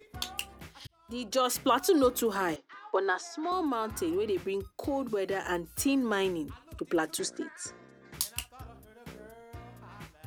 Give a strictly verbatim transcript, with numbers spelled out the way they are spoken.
The Jos Plateau no too high, but na small mountain wey dey bring cold weather and tin mining to Plateau State.